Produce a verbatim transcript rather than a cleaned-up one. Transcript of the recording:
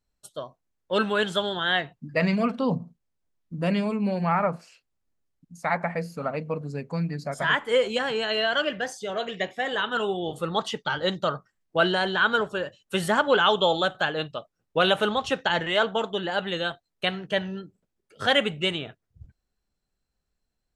اسطى، اولمو ايه نظامه معاك؟ داني مولتو. داني اولمو ما اعرفش، ساعات احسه لعيب برضه زي كوندي وساعات احسه. ساعات ايه يا يا يا راجل، بس يا راجل ده كفايه اللي عمله في الماتش بتاع الانتر، ولا اللي عمله في في الذهاب والعوده والله بتاع الانتر، ولا في الماتش بتاع الريال برضو اللي قبل ده، كان كان خارب الدنيا.